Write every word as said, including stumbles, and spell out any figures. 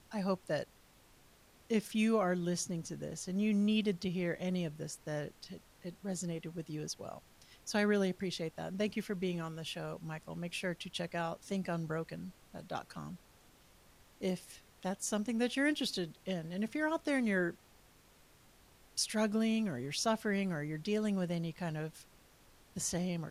I hope that if you are listening to this and you needed to hear any of this, that it, it resonated with you as well. So I really appreciate that. And thank you for being on the show, Michael. Make sure to check out think unbroken dot com if that's something that you're interested in. And if you're out there and you're struggling or you're suffering or you're dealing with any kind of the same or